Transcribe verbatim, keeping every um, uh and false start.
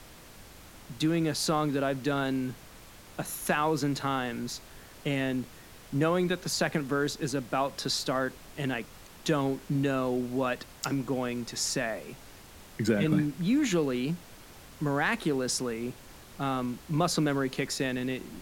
doing a song that I've done a thousand times and knowing that the second verse is about to start and I don't know what I'm going to say. Exactly. And usually, miraculously, um, muscle memory kicks in and it